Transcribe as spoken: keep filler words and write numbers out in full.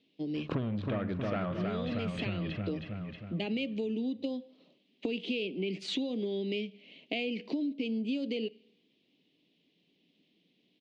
nome santo, da me voluto, poiché nel suo nome è il compendio del